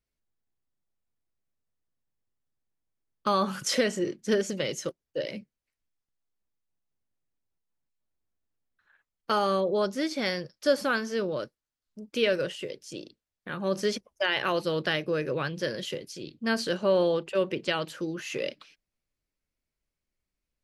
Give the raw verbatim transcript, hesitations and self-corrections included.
哦，确实这是没错，对。呃，我之前这算是我第二个学季，然后之前在澳洲待过一个完整的学季，那时候就比较初学，